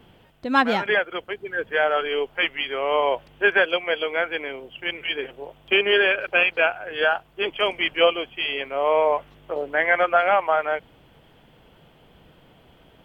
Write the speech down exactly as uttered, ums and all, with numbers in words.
တင်ပါဗျာအဲ့ဒါကသူတို့ဖိတ်တဲ့ဆရာတော်တွေကိုဖိတ်ပြီးတော့ဆက်ဆက်လုပ်မဲ့လုပ်ငန်းစဉ်တွေကိုဆွေးနွေးတယ်ပေါ့ဆွေးနွေးတဲ့အတိုင်းအရာရှင်းချုံပြီးပြောလို့ရှိရင်တော့နိုင်ငံတော်နိုင်ငံမှာ